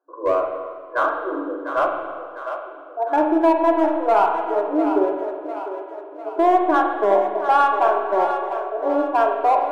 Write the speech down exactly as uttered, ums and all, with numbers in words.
僕は何分ですか？私の家族はよにんです。お父さんとお母さんとお姉さんと